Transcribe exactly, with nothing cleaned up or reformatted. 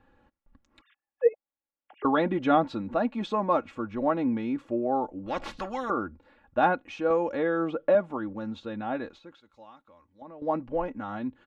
Randy Johnson, thank you so much for joining me for What's the Word? That show airs every Wednesday night at six o'clock on one oh one point nine